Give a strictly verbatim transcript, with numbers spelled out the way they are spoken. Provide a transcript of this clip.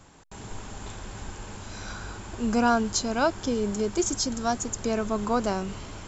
grand cherokee две тысячи двадцать первого года